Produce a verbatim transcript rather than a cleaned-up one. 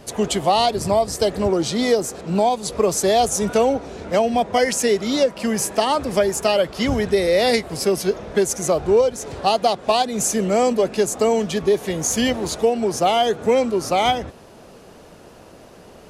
cultivares, novas tecnologias, novos processos. Então, é uma parceria que o Estado vai estar aqui, o I D R, com seus pesquisadores, a ADAPAR ensinando a questão de defensivos, como usar, quando usar.